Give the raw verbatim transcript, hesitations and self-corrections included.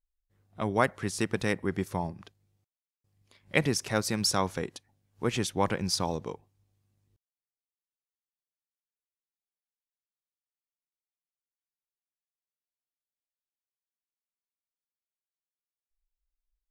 a white precipitate will be formed. It is calcium sulfate, which is water insoluble.